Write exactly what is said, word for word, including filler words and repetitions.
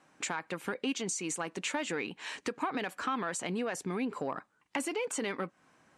attractive for agencies like the Treasury, Department of Commerce, and U S Marine Corps. As an incident